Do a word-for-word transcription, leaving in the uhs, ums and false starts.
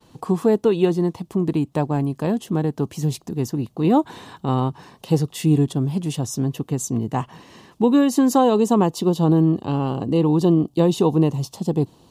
그 후에 또 이어지는 태풍들이 있다고 하니까요. 주말에 또 비 소식도 계속 있고요. 어, 계속 주의를 좀 해주셨으면 좋겠습니다. 목요일 순서 여기서 마치고 저는 어, 내일 오전 열 시 오 분에 다시 찾아뵙고